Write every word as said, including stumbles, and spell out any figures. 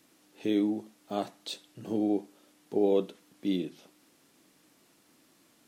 Hyw at nhw bod bydd.